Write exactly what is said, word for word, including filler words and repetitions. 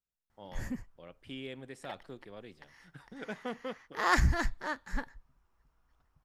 うん、ほら ピーエム でさ空気悪いじゃん